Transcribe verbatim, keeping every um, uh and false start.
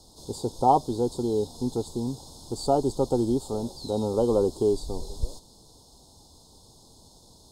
The setup is actually interesting. The site is totally different than a regular case. So